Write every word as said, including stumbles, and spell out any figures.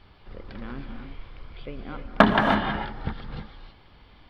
but you know, clean it up.